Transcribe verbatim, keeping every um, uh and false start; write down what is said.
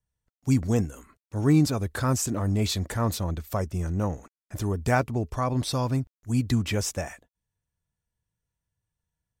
We win them. Marines are the constant our nation counts on to fight the unknown. And through adaptable problem solving, we do just that.